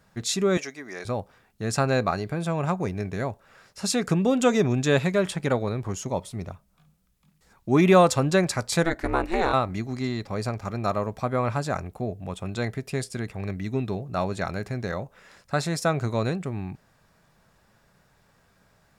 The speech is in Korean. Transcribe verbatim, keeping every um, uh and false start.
치료해주기 위해서 예산을 많이 편성을 하고 있는데요. 사실 근본적인 문제 해결책이라고는 볼 수가 없습니다. 오히려 전쟁 자체를 그만해야 미국이 더 이상 다른 나라로 파병을 하지 않고 뭐 전쟁 피티에스디를 겪는 미군도 나오지 않을 텐데요. 사실상 그거는 좀